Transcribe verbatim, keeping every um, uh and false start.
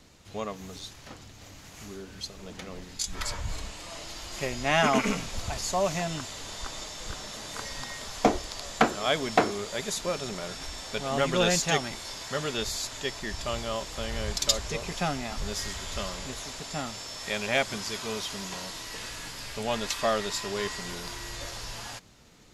One of them is weird or something, like, you know, you get something. Okay, now, I saw him... Now I would do, I guess, well, it doesn't matter. But well, remember this stick, remember this stick your tongue out thing I talked stick about? Stick your tongue out. And this is the tongue. This is the tongue. And it happens, it goes from the, the one that's farthest away from you.